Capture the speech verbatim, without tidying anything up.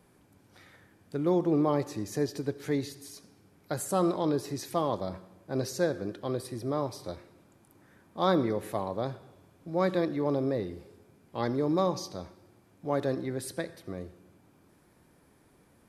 The Lord Almighty says to the priests, "A son honours his father, and a servant honours his master. I am your father, why don't you honour me? I am your master, why don't you respect me?"